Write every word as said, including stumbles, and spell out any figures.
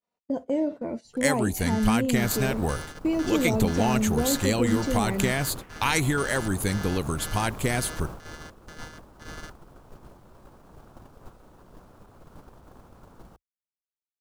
Everything Podcast Network. Looking to launch or scale your podcast? I Hear Everything delivers podcast for